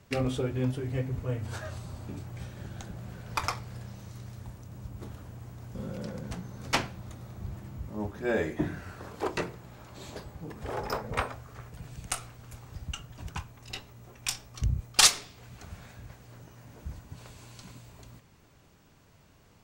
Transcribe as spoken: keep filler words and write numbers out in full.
You're on the side then, so you can't complain. Okay.